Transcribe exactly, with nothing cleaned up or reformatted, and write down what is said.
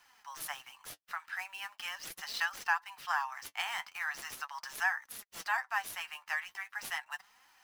Savings. From premium gifts to show-stopping flowers and irresistible desserts. Start by saving thirty-three percent with